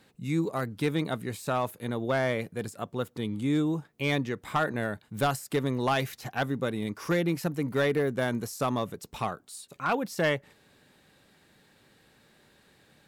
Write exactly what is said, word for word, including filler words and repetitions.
you are giving of yourself in a way that is uplifting you and your partner, thus giving life to everybody and creating something greater than the sum of its parts. I would say